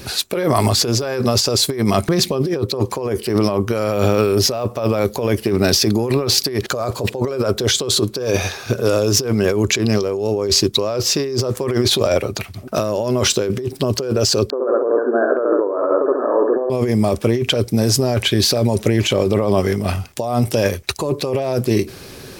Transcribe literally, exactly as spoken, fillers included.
Spremamo se zajedno sa svima. Mi smo dio tog kolektivnog zapada, kolektivne sigurnosti. Ako pogledate što su te zemlje učinile u ovoj situaciji, zatvorili su aerodrom. Ono što je bitno, to je da se o toga dronovima pričat ne znači samo priča o dronovima. Poanta je tko to radi,